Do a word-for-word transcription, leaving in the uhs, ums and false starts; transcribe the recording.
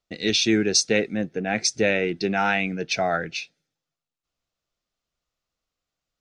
issued a statement the next day denying the charge.